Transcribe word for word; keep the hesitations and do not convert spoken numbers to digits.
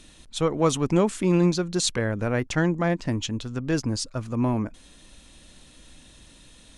So it was with no feelings of despair that I turned my attention to the business of the moment.